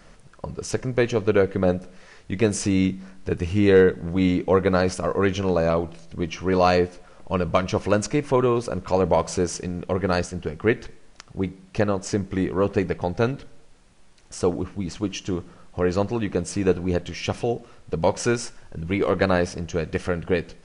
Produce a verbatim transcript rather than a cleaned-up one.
On the second page of the document, you can see that here we organized our original layout, which relied on a bunch of landscape photos and color boxes in, organized into a grid. We cannot simply rotate the content. So if we switch to horizontal, you can see that we had to shuffle the boxes and reorganize into a different grid.